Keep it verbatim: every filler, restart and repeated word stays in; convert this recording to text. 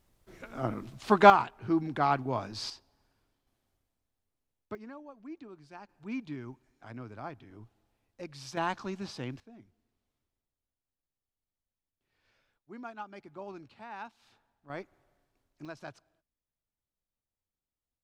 uh, forgot whom God was. But you know what? We do exact. We do, I know that I do, exactly the same thing. We might not make a golden calf, right? Unless that's